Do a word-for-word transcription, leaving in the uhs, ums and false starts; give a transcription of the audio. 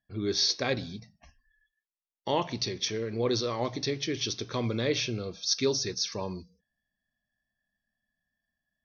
who has studied architecture. And what is architecture? It's just a combination of skill sets from